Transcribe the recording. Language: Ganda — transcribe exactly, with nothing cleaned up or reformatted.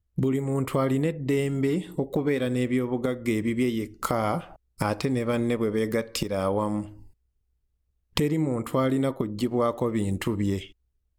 Buli muntu alina eddembe okubeera n'ebyobugagga ebibye yekka ate ne banne bwe beegattira awamu. Teri muntu alina kuggyibwako bintu bye.